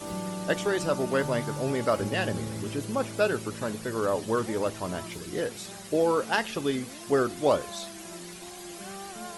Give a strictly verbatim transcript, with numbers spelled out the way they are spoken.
X-rays have a wavelength of only about a nanometer, which is much better for trying to figure out where the electron actually is. Or actually, where it was.